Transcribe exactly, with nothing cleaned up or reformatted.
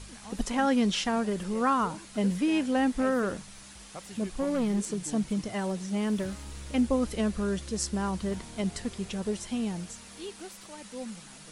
The battalion shouted, "Hurrah!" and "Vive l'Empereur!" Napoleon said something to Alexander, and both emperors dismounted and took each other's hands.